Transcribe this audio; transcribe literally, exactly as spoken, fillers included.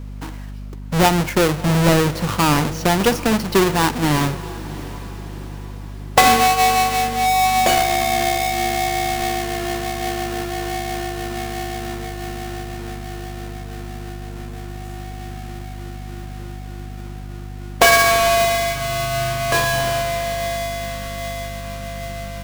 run through from low to high. So I'm just going to do that now.